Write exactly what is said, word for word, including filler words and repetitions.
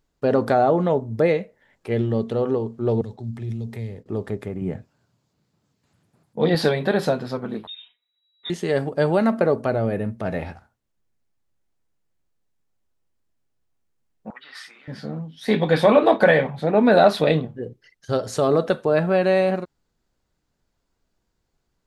pero cada uno ve que el otro lo- logró cumplir lo que, lo que quería. Oye, se ve interesante esa película. Sí, sí, es, es buena, pero para ver en pareja. Oye, sí, eso. Sí, porque solo no creo, solo me da sueño. Sí. So- solo te puedes ver